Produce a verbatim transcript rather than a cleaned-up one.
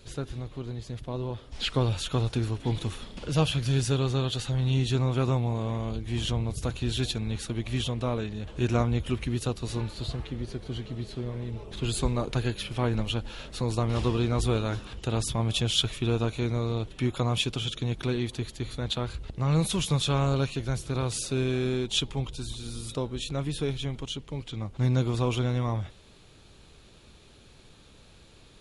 Niestety, no kurde, nic nie wpadło. Szkoda, szkoda tych dwóch punktów. Zawsze, gdy jest zero zero, czasami nie idzie, no wiadomo, no, gwiżdżą, no takie jest życie, no, niech sobie gwiżdżą dalej. Nie? I dla mnie klub kibica to są, to są kibice, którzy kibicują im, którzy są, na, tak jak śpiewali nam, że są z nami na dobre i na złe, tak? Teraz mamy cięższe chwile takie, no piłka nam się troszeczkę nie klei w tych, tych meczach. No ale no cóż, no trzeba Lechia Gdańsk teraz y, trzy punkty zdobyć i na Wisłę jedziemy po trzy punkty, no. No innego założenia nie mamy.